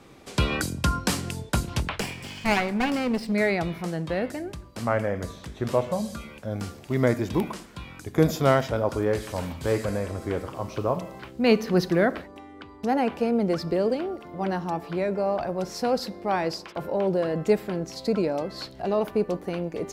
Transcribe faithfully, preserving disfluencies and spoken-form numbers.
Hi, my name is Mirjam van den Beuken. My name is Jim Pasman and we made this book, De Kunstenaars en Ateliers van B K negenenveertig Amsterdam. Made with Blurb. When I came in this building one and a half year ago, I was so surprised of all the different studios. A lot of people think it's